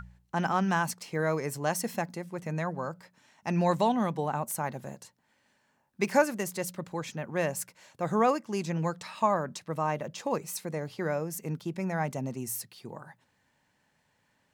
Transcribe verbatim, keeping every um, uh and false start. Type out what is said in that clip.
An unmasked hero is less effective within their work and more vulnerable outside of it. Because of this disproportionate risk, the Heroic Legion worked hard to provide a choice for their heroes in keeping their identities secure.